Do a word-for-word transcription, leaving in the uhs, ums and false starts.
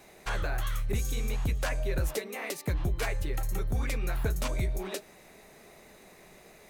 Рики-мики-таки, разгоняясь как Бугатти, мы курим на ходу и улетаем.